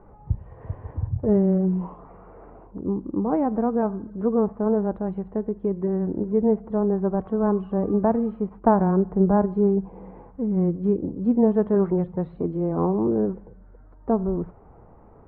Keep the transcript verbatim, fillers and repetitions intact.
Moja droga w drugą stronę zaczęła się wtedy, kiedy z jednej strony zobaczyłam, że im bardziej się staram, tym bardziej dziwne rzeczy również też się dzieją. To był